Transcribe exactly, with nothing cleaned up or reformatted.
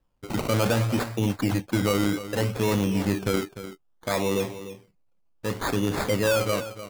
sono tanti spunti su cui hai ragione di questo cavolo, forse questa cosa